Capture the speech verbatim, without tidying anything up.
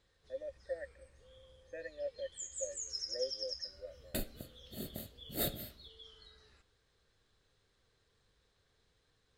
I must practice setting up exercises, road work, and whatnot.